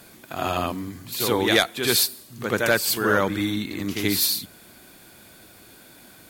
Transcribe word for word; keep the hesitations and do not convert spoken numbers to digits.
Um, so, so yeah, just, but, but that's where I'll be in case